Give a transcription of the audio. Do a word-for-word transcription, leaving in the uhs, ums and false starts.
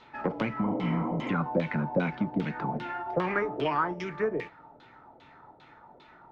But Frank won't want his job back in the dock. You give it to him. Tell me why you did it.